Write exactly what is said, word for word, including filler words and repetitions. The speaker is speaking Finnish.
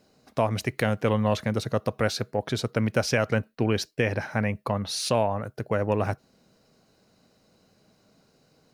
tahmisesti käynyt Elon Musk-kentässä kautta pressiboksissa, että mitä Seattlen tulisi tehdä hänen kanssaan, että kun ei voi lähettää